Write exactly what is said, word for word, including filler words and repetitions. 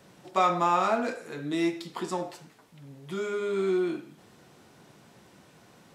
Pas mal, mais qui présente deux